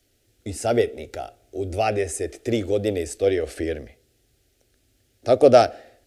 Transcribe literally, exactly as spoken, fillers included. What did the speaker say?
i savjetnika u dvadeset tri godine istorije u firmi. Tako da,